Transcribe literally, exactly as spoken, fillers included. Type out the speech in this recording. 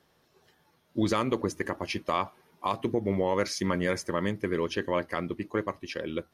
Usando queste capacità, Atopo può muoversi in maniera estremamente veloce cavalcando piccole particelle.